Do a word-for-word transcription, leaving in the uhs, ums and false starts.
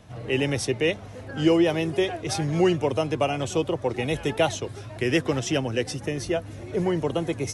el M S P, y obviamente es muy importante para nosotros porque en este caso, que desconocíamos la existencia, es muy importante que